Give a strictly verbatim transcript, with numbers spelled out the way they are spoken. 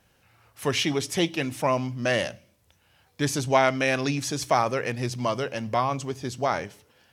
for she was taken from man. This is why a man leaves his father and his mother and bonds with his wife,